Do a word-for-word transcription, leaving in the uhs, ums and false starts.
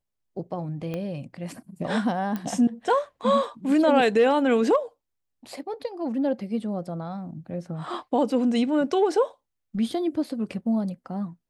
오빠 온대. 그래서 내가 진짜? 미션을 우리나라에 내한을 오셔? 세 번째인가 우리나라 되게 좋아하잖아. 그래서 맞아. 근데 이번에 또 오셔? 미션 임퍼서블 개봉하니까